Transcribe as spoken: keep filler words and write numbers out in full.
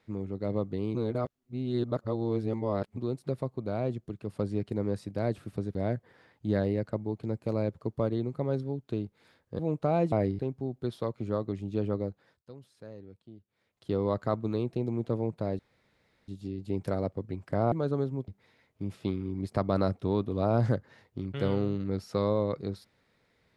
Eu jogava bem, era e Bacaoz e Amboá. Antes da faculdade, porque eu fazia aqui na minha cidade, fui fazer lugar, e aí acabou que naquela época eu parei e nunca mais voltei. É vontade, aí, tempo o pessoal que joga hoje em dia joga tão sério aqui, que eu acabo nem tendo muita vontade de, de entrar lá pra brincar, mas ao mesmo tempo, enfim, me estabanar todo lá, então Hum. eu só, eu